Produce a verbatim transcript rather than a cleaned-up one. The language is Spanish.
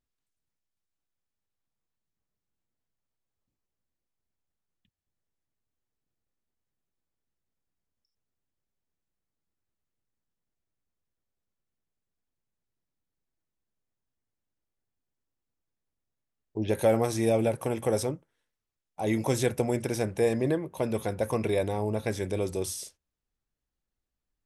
Uy, ya acabamos así de hablar con el corazón. Hay un concierto muy interesante de Eminem cuando canta con Rihanna una canción de los dos.